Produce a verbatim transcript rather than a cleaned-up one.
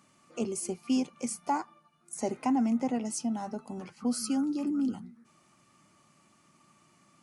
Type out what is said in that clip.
El Zephyr está cercanamente relacionado con el Fusion y el Milan.